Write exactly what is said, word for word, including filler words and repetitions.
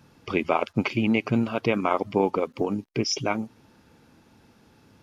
Privaten Kliniken hat der Marburger Bund bislang